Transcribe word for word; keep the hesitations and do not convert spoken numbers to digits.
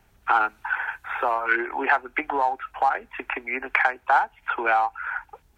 Um, so we have a big role to play to communicate that to our